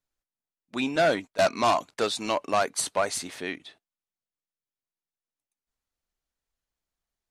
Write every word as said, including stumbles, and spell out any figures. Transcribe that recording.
We know that Mark does not like spicy food.